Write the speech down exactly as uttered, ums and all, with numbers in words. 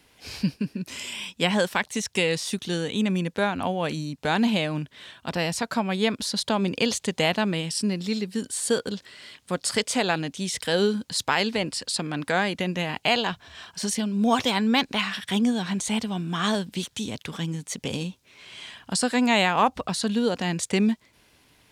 Jeg havde faktisk øh, cyklet en af mine børn over i børnehaven, og da jeg så kommer hjem, så står min ældste datter med sådan en lille hvid seddel, hvor tretallerne de er skrevet spejlvendt, som man gør i den der alder. Og så siger hun, mor, det er en mand, der har ringet, og han sagde, det var meget vigtigt, at du ringede tilbage. Og så ringer jeg op, og så lyder der en stemme.